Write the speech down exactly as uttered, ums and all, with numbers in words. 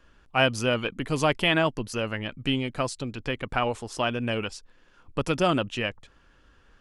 I observe it because I can't help observing it, being accustomed to take a powerful sight of notice. But I don't object.